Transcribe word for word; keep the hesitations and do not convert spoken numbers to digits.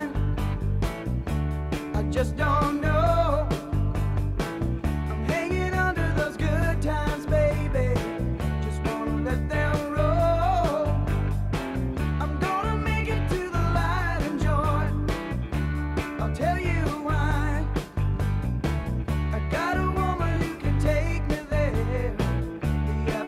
I just don't know. I'm hanging under those good times, baby. Just wanna let them roll. I'm gonna make it to the light and joy. I'll tell you why. I got a woman who can take me there. The